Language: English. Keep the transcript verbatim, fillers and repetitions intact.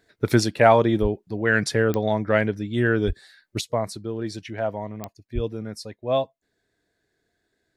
the physicality, the the wear and tear, the long grind of the year, the responsibilities that you have on and off the field. And it's like, well,